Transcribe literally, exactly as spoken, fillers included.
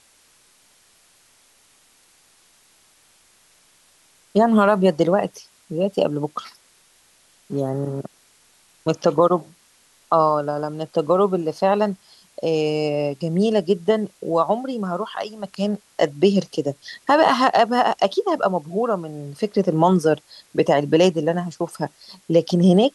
يا نهار ابيض، دلوقتي دلوقتي قبل بكره يعني. من التجارب. اه لا لا، من التجارب اللي فعلا آه جميله جدا، وعمري ما هروح اي مكان اتبهر كده. هبقى, هبقى اكيد هبقى مبهوره من فكره المنظر بتاع البلاد اللي انا هشوفها، لكن هناك